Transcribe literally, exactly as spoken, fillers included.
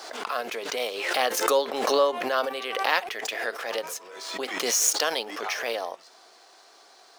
Andra Day adds Golden Globe-nominated actor to her credits with this stunning portrayal.